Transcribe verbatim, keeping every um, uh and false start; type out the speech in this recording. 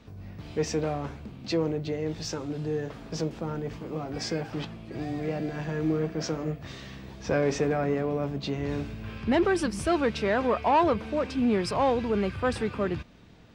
They said, oh, do you want to jet in for something to do, for some fun, if like the surf was and we had no homework or something. So we said, oh yeah, we'll have a jam. Members of Silverchair were all of fourteen years old when they first recorded